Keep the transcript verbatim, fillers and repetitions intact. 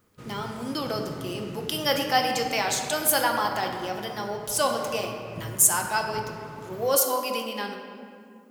ನಾವು ಮುಂದೂಡೋದಕ್ಕೆ ಬುಕ್ಕಿಂಗ್ ಅಧಿಕಾರಿ ಜೊತೆ ಅಷ್ಟೊಂದು ಸಲ ಮಾತಾಡಿ ಅವರನ್ನು ಒಪ್ಸೋ ಹೊತ್ತಿಗೆ ನಂಗೆ ಸಾಕಾಗೋಯ್ತು. ರೋಸ್ ಹೋಗಿದ್ದೀನಿ ನಾನು.